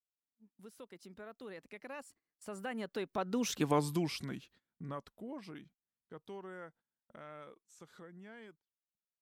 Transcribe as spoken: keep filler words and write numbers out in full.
высокой температуре. Это как раз создание той подушки воздушной над кожей, которая э, сохраняет